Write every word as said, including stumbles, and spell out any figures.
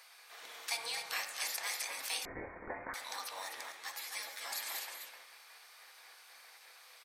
The new part is less invasive. The old one, but still beautiful.